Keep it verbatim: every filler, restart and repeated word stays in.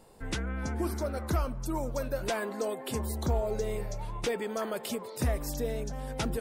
Who's gonna come through when the landlord keeps calling? Baby mama keep texting. I'm just